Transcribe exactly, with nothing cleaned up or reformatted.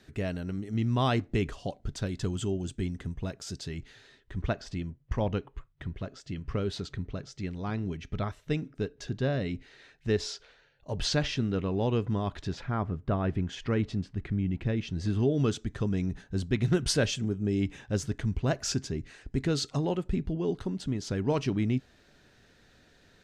Again, and I mean, my big hot potato has always been complexity, complexity in product, complexity in process, complexity in language. But I think that today, this obsession that a lot of marketers have of diving straight into the communications is almost becoming as big an obsession with me as the complexity, because a lot of people will come to me and say, Roger, we need